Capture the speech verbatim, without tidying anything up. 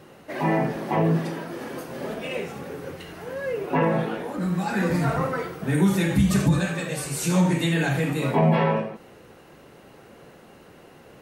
No mames, me gusta el pinche poder de decisión que tiene la gente.